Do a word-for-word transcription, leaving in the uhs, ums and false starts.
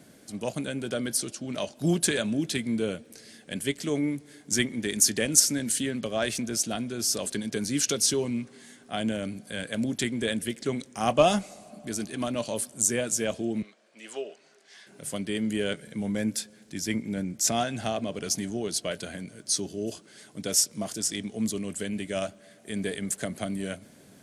Am Wochenende damit zu tun, auch gute, ermutigende Entwicklungen, sinkende Inzidenzen in vielen Bereichen des Landes, auf den Intensivstationen eine äh, ermutigende Entwicklung, aber wir sind immer noch auf sehr, sehr hohem Niveau, von dem wir im Moment die sinkenden Zahlen haben, aber das Niveau ist weiterhin zu hoch und das macht es eben umso notwendiger in der Impfkampagne